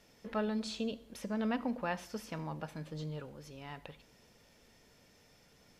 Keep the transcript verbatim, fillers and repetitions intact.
I palloncini, secondo me con questo siamo abbastanza generosi, eh, perché